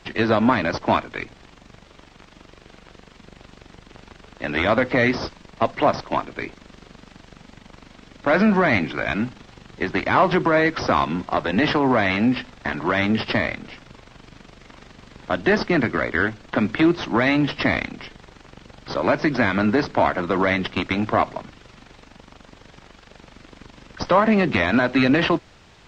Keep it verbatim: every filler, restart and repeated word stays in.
is a minus quantity. In the other case, a plus quantity. Present range, then, is the algebraic sum of initial range and range change. A disk integrator computes range change. So let's examine this part of the range-keeping problem. Starting again at the initial